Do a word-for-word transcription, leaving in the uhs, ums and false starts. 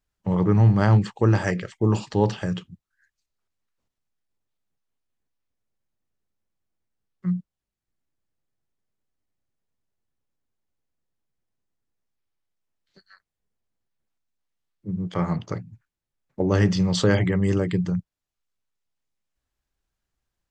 واخدينهم معاهم في كل حاجة، في كل خطوات حياتهم. فهمتك. والله دي نصايح جميلة جدا.